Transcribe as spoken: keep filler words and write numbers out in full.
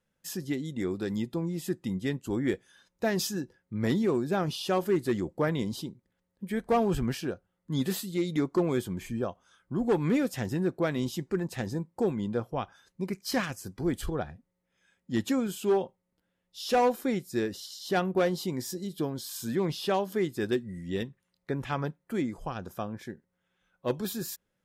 世界一流的，你东西是顶尖卓越，但是没有让消费者有关联性。你觉得关我什么事啊？你的世界一流跟我有什么需要？如果没有产生这关联性，不能产生共鸣的话，那个价值不会出来。也就是说，消费者相关性是一种使用消费者的语言跟他们对话的方式，而不是